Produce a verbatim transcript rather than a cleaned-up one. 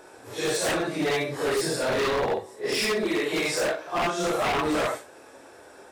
just seventy-nine places available. It shouldn't be the case that hundreds of families are